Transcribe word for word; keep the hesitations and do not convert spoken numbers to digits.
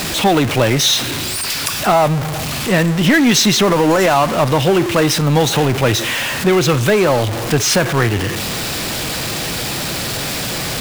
holy place. Um, and here you see sort of a layout of the holy place and the most holy place. There was a veil that separated it.